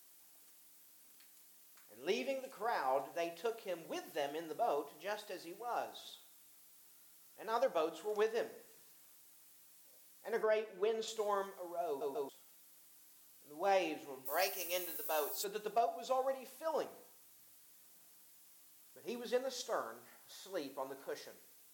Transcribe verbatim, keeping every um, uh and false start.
And leaving the crowd, they took him with them in the boat, just as he was. And other boats were with him. And a great windstorm arose. And the waves were breaking into the boat, so that the boat was already filling. But he was in the stern, asleep on the cushion.